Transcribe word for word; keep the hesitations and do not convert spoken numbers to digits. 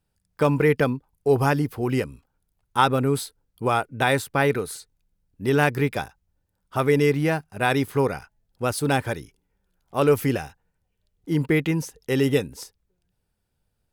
कम्ब्रेटम ओभालिफोलियम, आबनुस वा डायोस्पाइरोस निलाग्रिका, हबेनेरिया रारिफ्लोरा वा सुनाखरी, अलोफिला, इम्पेटिन्स एलिगेन्स।